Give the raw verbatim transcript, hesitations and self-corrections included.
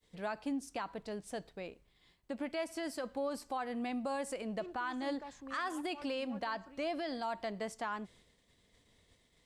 Rakhine capital Satwe. The protesters opposed foreign members in the panel as they claim that they will not understand